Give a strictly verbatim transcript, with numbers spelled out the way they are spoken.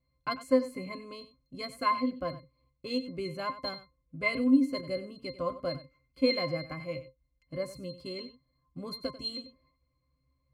اکثر صحن میں یا ساحل پر ایک بے ضابطہ بیرونی سرگرمی کے طور پر کھیلا جاتا ہے۔ رسمی کھیل مستطیل